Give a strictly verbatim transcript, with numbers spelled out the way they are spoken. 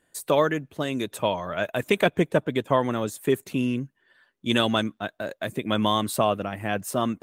started playing guitar. I, I think I picked up a guitar when I was fifteen. You know, my I, I think my mom saw that I had some